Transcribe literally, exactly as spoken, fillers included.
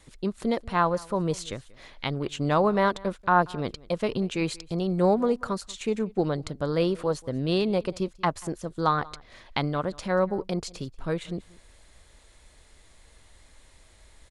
infinite powers for mischief, and which no amount of argument ever induced any normally constituted woman to believe was the mere negative absence of light, and not a terrible entity potent